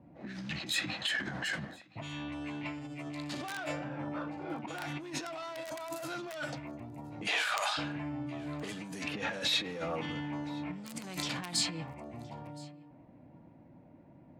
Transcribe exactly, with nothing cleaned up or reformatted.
İçi çürümüşüm. Bırakmayacağım abi, anladın mı? İrfan, elindeki her şeyi aldı. Ne demek her şeyi?